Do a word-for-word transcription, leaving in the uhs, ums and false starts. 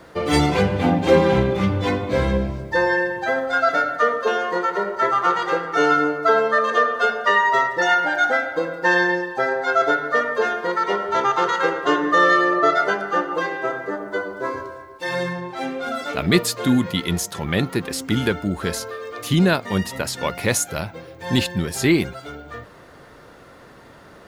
Damit du die Instrumente des Bilderbuches Tina und das Orchester nicht nur sehen,